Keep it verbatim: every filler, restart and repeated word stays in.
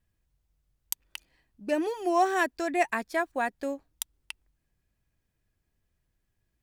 Gbemumuwo hã to ɖe atsiaƒua to.